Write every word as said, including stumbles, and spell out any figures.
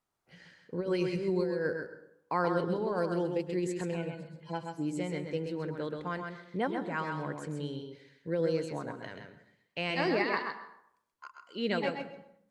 really who were our little, our little victories coming in a tough season and things we want to build upon. Neville Gallimore to me really is one of them. And oh, yeah. you know,